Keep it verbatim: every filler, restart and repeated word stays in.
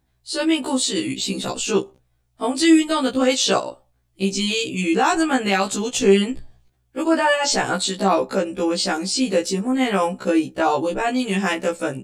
生命故事与性少数、同志运动的推手，以及与拉子们聊族群。如果大家想要知道更多详细的节目内容，可以到维班妮女孩的粉